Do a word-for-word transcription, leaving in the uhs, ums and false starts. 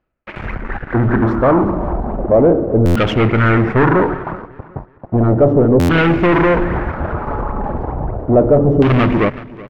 un cristal, ¿vale? En el caso de tener el zorro, y en el caso de no tener el zorro, la caza sobrenatural.